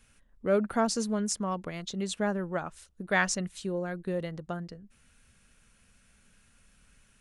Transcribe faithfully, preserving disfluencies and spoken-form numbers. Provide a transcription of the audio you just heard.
Road crosses one small branch and is rather rough. The grass and fuel are good and abundant.